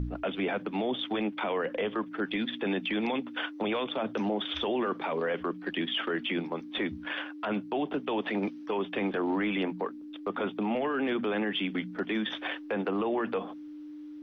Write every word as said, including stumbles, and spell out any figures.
as we had the most wind power ever produced in a June month, and we also had the most solar power ever produced for a June month too. And both of those, thing, those things are really important, because the more renewable energy we produce, then the lower the